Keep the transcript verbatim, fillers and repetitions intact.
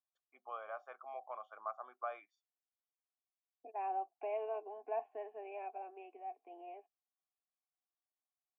y poder hacer como conocer más a mi país. Claro, Pedro, un placer sería para mí ayudarte en eso.